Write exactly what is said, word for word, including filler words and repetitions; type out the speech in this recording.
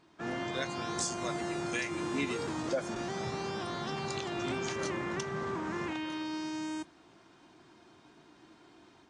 Definitely, this is about to get big immediately. Definitely. Huge trouble.